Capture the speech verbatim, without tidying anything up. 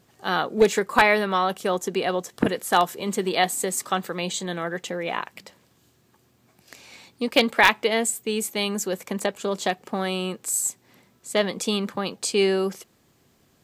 uh, which require the molecule to be able to put itself into the S-cis conformation in order to react. You can practice these things with conceptual checkpoints, seventeen point two,